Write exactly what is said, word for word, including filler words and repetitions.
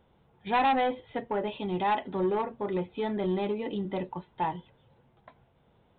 Rara vez se puede generar dolor por lesión del nervio intercostal.